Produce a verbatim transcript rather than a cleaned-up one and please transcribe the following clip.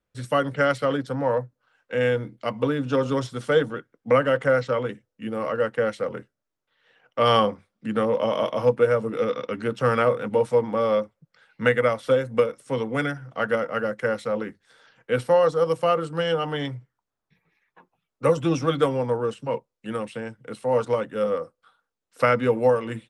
He's fighting Cash Ali tomorrow, and I believe Joe Joyce is the favorite, but I got Cash Ali. You know, I got Cash Ali. Um, you know, I, I hope they have a, a, a good turnout and both of them uh, make it out safe. But for the winner, I got I got Cash Ali. As far as other fighters, man, I mean, those dudes really don't want no real smoke. You know what I'm saying? As far as like uh, Fabio Wardley,